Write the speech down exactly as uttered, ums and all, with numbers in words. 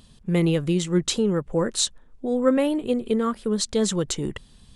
Many of these routine reports will remain in innocuous desuetude,